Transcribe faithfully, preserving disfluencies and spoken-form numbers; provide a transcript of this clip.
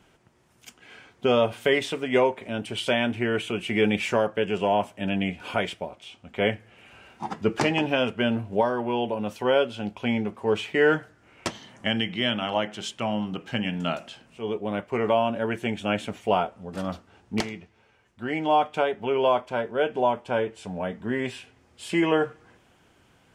the face of the yoke and to sand here so that you get any sharp edges off and any high spots. Okay. The pinion has been wire willed on the threads and cleaned, of course, here. And again, I like to stone the pinion nut so that when I put it on, everything's nice and flat. We're going to need green Loctite, blue Loctite, red Loctite, some white grease, sealer,